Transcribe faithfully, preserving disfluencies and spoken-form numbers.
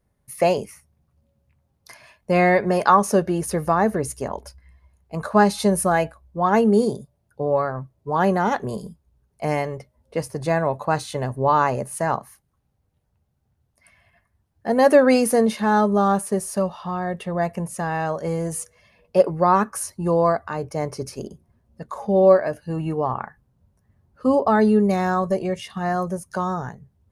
faith. There may also be survivor's guilt and questions like, why me? Or why not me? And just the general question of why itself. Another reason child loss is so hard to reconcile is it rocks your identity, the core of who you are. Who are you now that your child is gone?